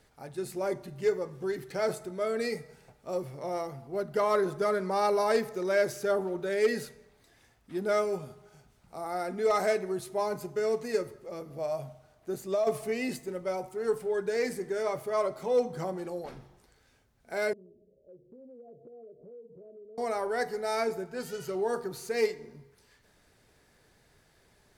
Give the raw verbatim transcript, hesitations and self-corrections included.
I'd just like to give a brief testimony of uh, what God has done in my life the last several days. You know, I knew I had the responsibility of, of uh, this love feast, and about three or four days ago, I felt a cold coming on. And as soon as I felt a cold coming on, I recognized that this is the work of Satan.